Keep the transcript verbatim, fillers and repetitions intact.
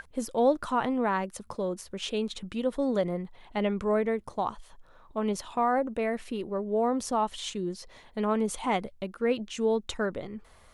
His old cotton rags of clothes were changed to beautiful linen and embroidered cloth. On his hard, bare feet were warm, soft shoes, and on his head a great jeweled turban.